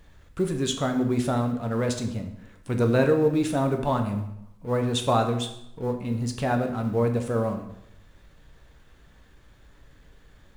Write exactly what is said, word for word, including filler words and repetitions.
Proof of this crime will be found on arresting him, for the letter will be found upon him, or in his father's, or in his cabin on board the Pharaon.